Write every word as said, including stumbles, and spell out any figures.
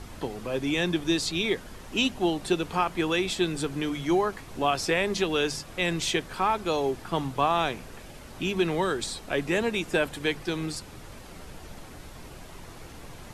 by the end of this year, equal to the populations of New York, Los Angeles, and Chicago combined. Even worse, identity theft victims